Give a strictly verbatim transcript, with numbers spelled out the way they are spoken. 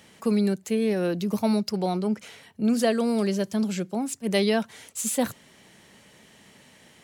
communauté euh, du Grand Montauban. Donc, nous allons les atteindre, je pense. Et d'ailleurs, si certains